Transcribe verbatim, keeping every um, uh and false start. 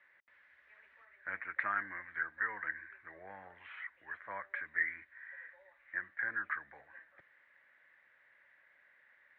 At the time of their building, the walls were thought to be impenetrable.